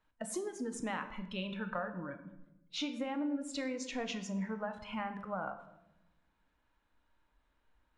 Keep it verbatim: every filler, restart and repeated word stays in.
As soon as Miss Mapp had gained her garden room, she examined the mysterious treasures in her left-hand glove.